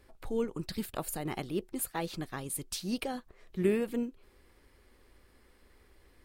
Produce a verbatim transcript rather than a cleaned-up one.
Nordpol und trifft auf seiner erlebnisreichen Reise Tiger, Löwen,